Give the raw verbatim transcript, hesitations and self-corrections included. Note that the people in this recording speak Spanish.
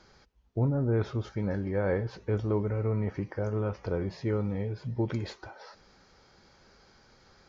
Una de sus finalidades es lograr unificar las tradiciones budistas.